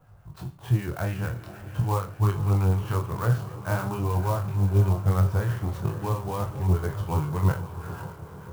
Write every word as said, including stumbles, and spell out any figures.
to Asia to work with women and children at risk, and we were working with organisations that were working with exploited women.